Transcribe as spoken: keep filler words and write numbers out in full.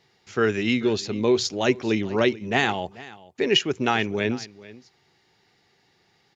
for the Eagles to most likely right now finish with nine wins.